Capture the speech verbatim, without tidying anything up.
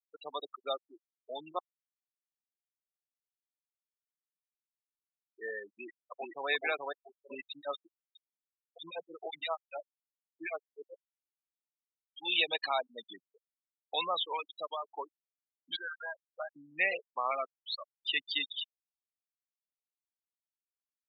tavada kızartıyoruz. Ondan e, o tavaya biraz havaya zeytinyağı ondan sonra o yağda biraz böyle sulu yemek haline geliyor. Ondan sonra onu bir tabağa koy. Üzerine ben ne baharat tutsam, kekik,